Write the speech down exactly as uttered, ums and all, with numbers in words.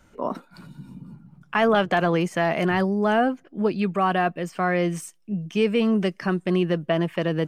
Cool. I love that, Elisa. And I love what you brought up as far as giving the company the benefit of the